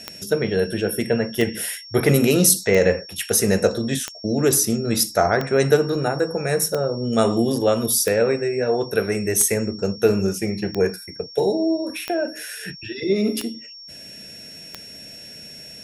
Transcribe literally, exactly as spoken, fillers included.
Justamente, né? Tu já fica naquele. Porque ninguém espera, que tipo assim, né? Tá tudo escuro assim no estádio, aí do do nada começa uma luz lá no céu e daí a outra vem descendo cantando assim, tipo, aí tu fica, poxa, gente.